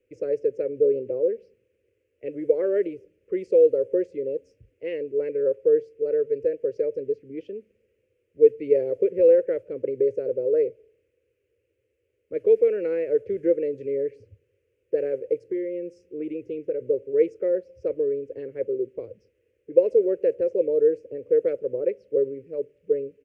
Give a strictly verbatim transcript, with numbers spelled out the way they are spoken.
sized at seven billion dollars. And we've already pre-sold our first units and landed our first letter of intent for sales and distribution with the uh, Foothill Aircraft Company based out of L A. My co-founder and I are two driven engineers that have experience leading teams that have built race cars, submarines, and Hyperloop pods. We've also worked at Tesla Motors and ClearPath Robotics, where we've helped bring